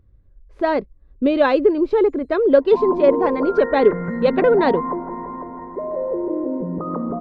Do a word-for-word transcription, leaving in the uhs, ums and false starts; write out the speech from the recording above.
Sir, మీరు ఐదు నిమిషాల క్రితం లొకేషన్ చేరుతానని చెప్పారు. ఎక్కడ ఉన్నారు?